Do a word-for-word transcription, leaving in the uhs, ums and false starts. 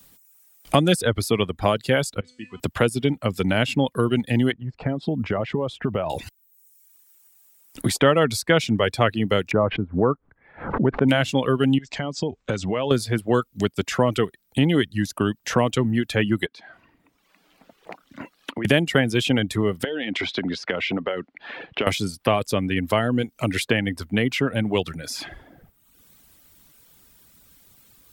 On this episode of the podcast, I speak with the president of the National Urban Inuit Youth Council, Joshua Strobel. We start our discussion by talking about Josh's work with the National Urban Youth Council, as well as his work with the Toronto Inuit youth group, Toronto Mi'kmaq. We then transition into a very interesting discussion about Josh's thoughts on the environment, understandings of nature, and wilderness.